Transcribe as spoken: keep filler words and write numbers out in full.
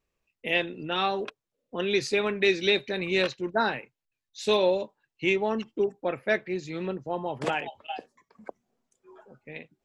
and now only seven days left and he has to die. So he wants to perfect his human form of life. Okay.